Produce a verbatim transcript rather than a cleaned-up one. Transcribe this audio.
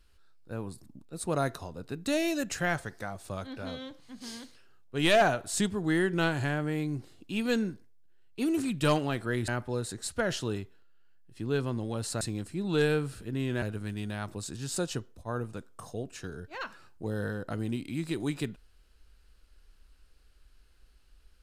That was that's what I called it. The day the traffic got fucked mm-hmm, up. Mm-hmm. But yeah, super weird not having even even if you don't like Indianapolis, especially if you live on the west side. If you live in the United of Indianapolis, it's just such a part of the culture. Yeah. Where I mean, you, you could we could.